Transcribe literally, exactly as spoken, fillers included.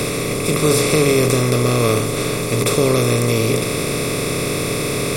It was heavier than the mower and taller than Ned.